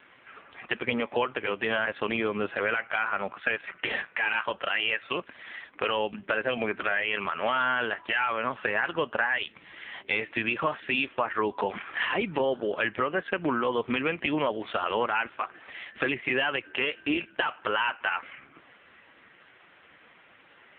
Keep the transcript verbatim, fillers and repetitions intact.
este pequeño corte que no tiene nada de sonido, donde se ve la caja, no sé qué carajo trae eso, pero parece como que trae el manual, las llaves, no sé, algo trae. Este, y dijo así Farruko: ay bobo, el brother se burló, dos mil veintiuno, abusador, alfa. Felicidades, que irta plata.